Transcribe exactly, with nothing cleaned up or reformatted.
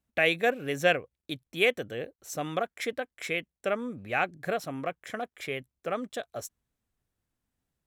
Tiger reserve इत्येतत् संरक्षितक्षेत्रं व्याघ्रसंरक्षणक्षेत्रं च अस्ति।